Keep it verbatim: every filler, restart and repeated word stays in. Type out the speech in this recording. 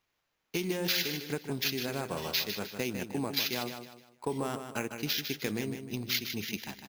Ella sempre considerava la seva feina comercial com a artísticament insignificant.